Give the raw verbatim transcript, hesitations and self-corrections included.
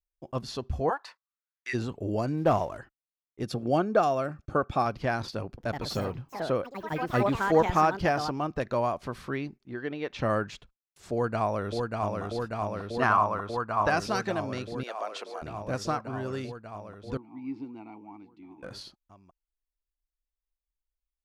of support is one dollar. It's one dollar per podcast op- episode. episode. So, so I, I do four, I do four podcasts, podcasts a month that go out for free. You're going to get charged four dollars, four dollars, four dollars, four dollars, four dollars. That's not going to make me a bunch of money. That's not really the reason that I want to do this.